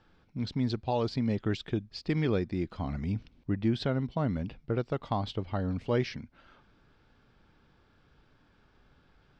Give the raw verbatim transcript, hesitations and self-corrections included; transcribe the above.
This means that policymakers could stimulate the economy, reduce unemployment, but at the cost of higher inflation.